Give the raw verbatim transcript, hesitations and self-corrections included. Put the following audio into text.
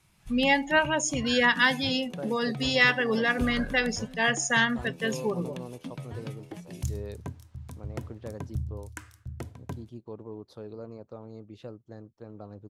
Mientras residía allí, volvía regularmente a visitar San Petersburgo. কি কি করবো বুঝছো, এগুলো নিয়ে তো আমি বিশাল প্ল্যান প্ল্যান বানাই